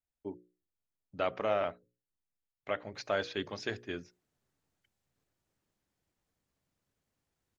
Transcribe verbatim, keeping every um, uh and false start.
Pô, dá pra, pra conquistar isso aí com certeza.